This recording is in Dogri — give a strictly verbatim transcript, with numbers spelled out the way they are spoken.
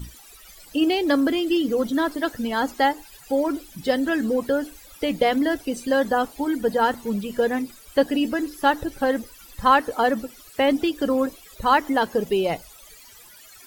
इनें नंबरें गी योजना च रक्खने आस्तै फोर्ड, जनरल मोटर्स ते डेमलर किसलर दा कुल बजार पूंजीकरण तकरीबन सट्ठ खरब ठाठ अरब पैंत्ती करोड़ ठाठ लक्ख रपेऽ ऐ।